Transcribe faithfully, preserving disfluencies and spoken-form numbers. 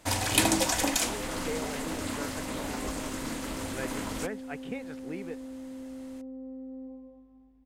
I can't just leave it